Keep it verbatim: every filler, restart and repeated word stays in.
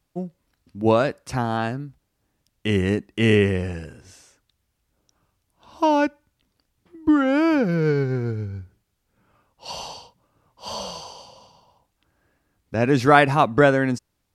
what time it is. Hot breath. That is right, hot brethren and